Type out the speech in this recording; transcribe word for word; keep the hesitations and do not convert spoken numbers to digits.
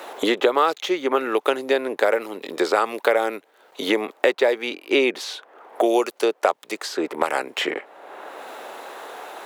یہِ جماعت چھِ یِمن لُکن ہٕنٛدٮ۪ن گرن ہُنٛد انتظام کران یِم ایچ آی وی ایڈز کوڑ تہٕ تپدق سۭتۍ مران چھِ